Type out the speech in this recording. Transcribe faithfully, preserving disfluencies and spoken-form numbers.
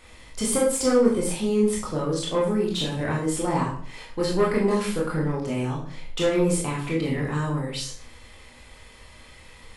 To sit still with his hands closed over each other on his lap was work enough for Colonel Dale during his after-dinner hours.